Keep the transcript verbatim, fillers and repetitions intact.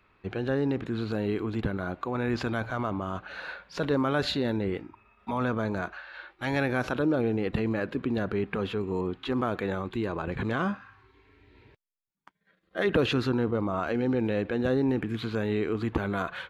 ပြန်ကြားရေးနဲ့ပြည်သူ့ဆက်ဆံရေးဦးစီးဌာနကွန်မြူနတီစင်တာခန်းမမှာစက်တင်ဘာလ၈ရက်နေ့မောင်းလဲပိုင်းကနိုင်ငံတကာစာတမ်းမြောက်ရင်းနေ့အထိမ်းအမှတ်အသိပညာပေးတော်ရှိုးကိုကျင်းပကြအောင်သိရပါတယ်ခင်ဗျာအဲ့ဒီတော်ရှိုးဆွေးနွေးပွဲမှာအိမ်မဲမြို့နယ်ပြန်ကြားရေးနဲ့ပြည်သူ့ဆက်ဆံရေးဦးစီးဌာန